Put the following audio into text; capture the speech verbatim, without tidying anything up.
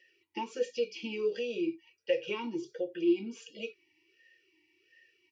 Das ist die Theorie. Der Kern des Problems liegt